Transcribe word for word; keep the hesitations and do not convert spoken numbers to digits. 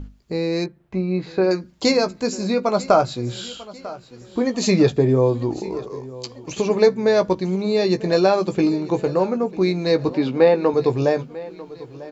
ε, τις, ε, και αυτές τις δύο επαναστάσεις που είναι της ίδιας περίοδου. Ωστόσο βλέπουμε από τη μία για την Ελλάδα το φιλελληνικό φαινόμενο που είναι εμποτισμένο με το βλέμμα